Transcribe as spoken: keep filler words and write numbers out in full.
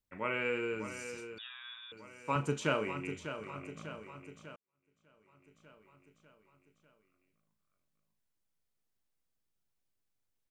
And what is, what is Fonticelli? Fonticelli. Fonticelli. Fonticelli.